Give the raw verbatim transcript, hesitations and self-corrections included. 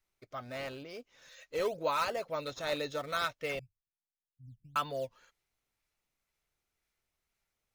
i pannelli, è uguale quando c'hai le giornate, diciamo,